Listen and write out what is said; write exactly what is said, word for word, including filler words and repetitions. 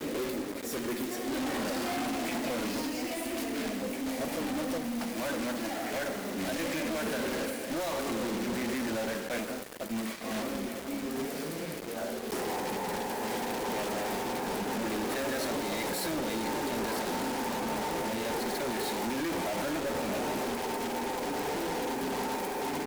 ಅದೇ ಕ್ಲಿಕ್ ಮಾಡ್ತಾರೆ ಮೂವ್ ಆಗುತ್ತೆ ಇದಿಲ್ಲ ರೆಡ್ ಪಾಯಿಂಟ್ ಅದನ್ನ ಚೇಂಜಸ್ ಆಗಿ ಎಕ್ಸ್ ವೈ ಚೇಂಜಸ್ ಆಗಿ ಇಲ್ಲಿ ಅದರಲ್ಲೂ ಬರ್ಕೊಂಡು